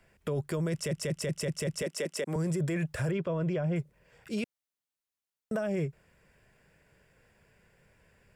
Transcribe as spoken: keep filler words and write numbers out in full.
Tokyo में चे चे चे चे चे चे चे चे मुंहिंजी दिलि ठरी पवंदी आहे। इहो आहे